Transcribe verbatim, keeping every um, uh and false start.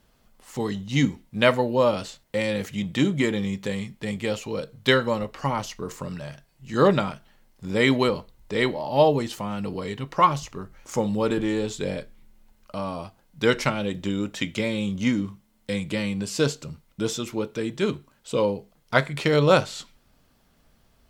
for you. Never was. And if you do get anything, then guess what? They're going to prosper from that. You're not. They will. They will always find a way to prosper from what it is that uh, they're trying to do to gain you and gain the system. This is what they do. So I could care less.